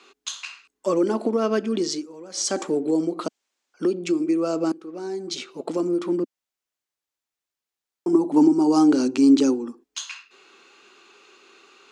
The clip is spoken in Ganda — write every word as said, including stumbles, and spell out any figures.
Olunaku lw'abajulizi olwa ssatu ogw'omukaaga lujjumbirwa abantu bangi okuva mu bitundu n'okuva mu mawanga ag'enjawulo.